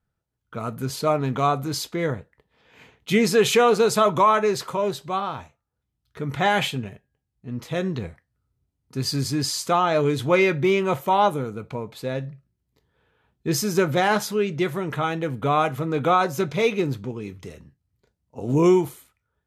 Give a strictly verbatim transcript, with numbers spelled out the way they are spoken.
God the Son and God the Spirit. Jesus shows us how God is close by, compassionate and tender. This is his style, his way of being a father, the Pope said. This is a vastly different kind of God from the gods the pagans believed in. Aloof,